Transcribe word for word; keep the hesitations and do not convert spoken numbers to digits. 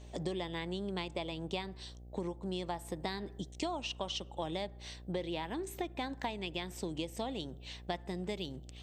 Do'lananing maydalangan quruq mevasidan ikki osh qoshiq olib, bir yarim stakan qaynagan suvga soling va tindiring.